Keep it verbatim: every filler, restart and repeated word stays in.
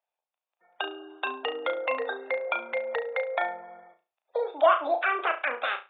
Tidak diangkat-angkat.